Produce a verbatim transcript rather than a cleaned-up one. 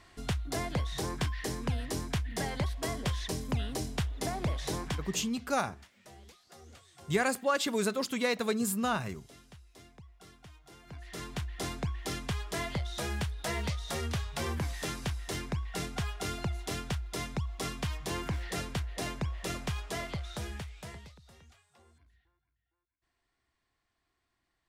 Как ученика. Я расплачиваю за то, что я этого не знаю.